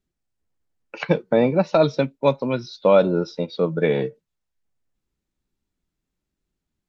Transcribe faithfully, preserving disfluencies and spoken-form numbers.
É engraçado, sempre conta umas histórias assim sobre.